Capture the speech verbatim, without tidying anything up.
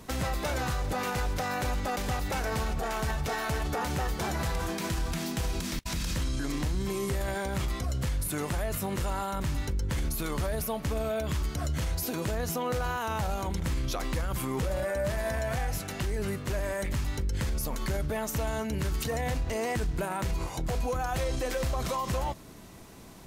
Le monde meilleur serait sans drame, serait sans peur, serait sans larmes. Chacun ferait ce qu'il lui plaît, sans que personne ne vienne et le blâme. On pourrait arrêter le temps quand on